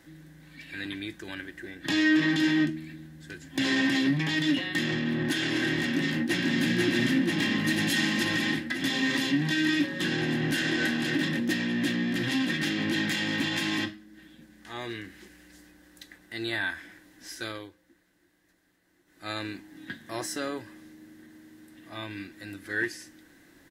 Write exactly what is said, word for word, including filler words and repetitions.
and then you mute the one in between. So it's um and yeah, so um also um in the verse